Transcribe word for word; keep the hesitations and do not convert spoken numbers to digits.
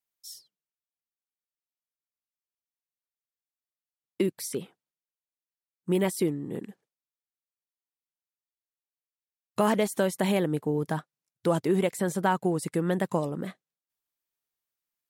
Yksi. Minä synnyn. kahdestoista helmikuuta tuhatyhdeksänsataakuusikymmentäkolme.